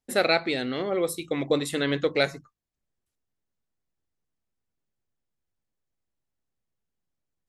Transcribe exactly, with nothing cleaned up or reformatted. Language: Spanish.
Esa rápida, ¿no? Algo así como condicionamiento clásico.